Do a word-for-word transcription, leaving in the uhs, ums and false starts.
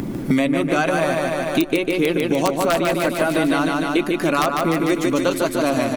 ਮੈਨੂੰ ਡਰ ਹੈ ਕਿ ਇਹ ਖੇਡ ਬਹੁਤ ਸਾਰੀਆਂ ਸੱਟਾਂ ਦੇ ਨਾਲ ਇੱਕ ਖਰਾਬ ਖੇਡ ਵਿੱਚ ਬਦਲ ਸਕਦਾ ਹੈ।